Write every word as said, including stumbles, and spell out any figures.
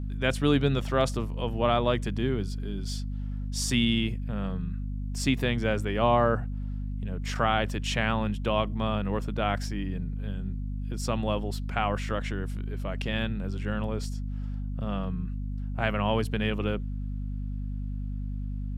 that's really been the thrust of, of what I like to do is is see um, see things as they are, you know, try to challenge dogma and orthodoxy and, and at some levels power structure if if I can as a journalist. Um, I haven't always been able to